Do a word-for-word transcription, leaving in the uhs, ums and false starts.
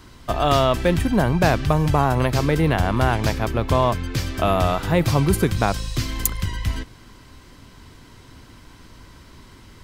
เอ่อเป็นชุดหนังแบบบางๆนะครับไม่ได้หนามากนะครับแล้วก็เอ่อให้ความรู้สึกแบบ